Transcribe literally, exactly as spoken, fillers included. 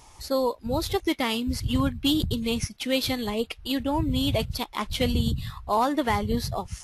So most of the times you would be in a situation like you don't need actually all the values of